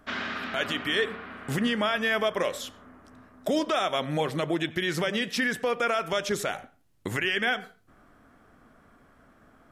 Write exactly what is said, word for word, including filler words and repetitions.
А теперь, внимание, вопрос. Куда вам можно будет перезвонить через полтора-два часа? Время...